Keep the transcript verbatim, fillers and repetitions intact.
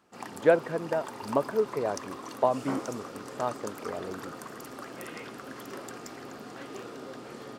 ꯓꯥꯔꯈꯟꯗ ꯃꯈꯜ ꯀꯌꯥꯒꯤ ꯄꯥꯝꯕꯤ ꯑꯃꯁꯨꯡ ꯁꯥ ꯁꯟ ꯀꯌꯥ ꯂꯩꯔꯤ꯫